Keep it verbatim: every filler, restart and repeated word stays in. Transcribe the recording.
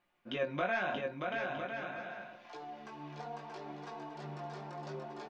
Gian Barat, Gian Barat, Gian Barat.